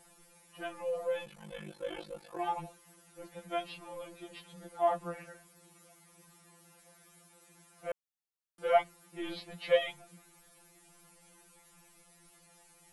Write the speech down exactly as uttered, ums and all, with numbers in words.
General arrangement indicators the throttle with conventional linkage to the carburetor. That is the chain.